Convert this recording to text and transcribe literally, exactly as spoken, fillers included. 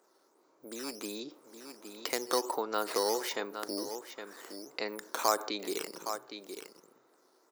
B D, Ketoconazole Shampoo, and Cartigain.